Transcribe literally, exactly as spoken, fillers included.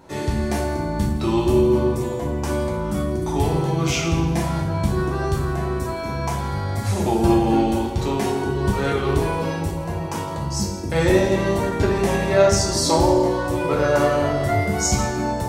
до кожу volto veloz entre as sombras.